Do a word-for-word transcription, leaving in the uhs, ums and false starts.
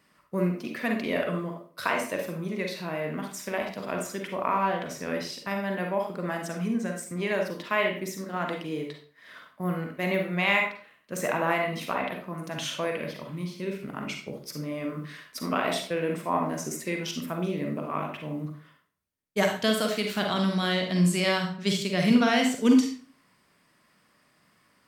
Und die könnt ihr im Kreis der Familie teilen. Macht es vielleicht auch als Ritual, dass ihr euch einmal in der Woche gemeinsam hinsetzt und jeder so teilt, wie es ihm gerade geht. Und wenn ihr bemerkt, dass ihr alleine nicht weiterkommt, dann scheut euch auch nicht, Hilfe in Anspruch zu nehmen. Zum Beispiel in Form der systemischen Familienberatung. Ja, das ist auf jeden Fall auch nochmal ein sehr wichtiger Hinweis. Und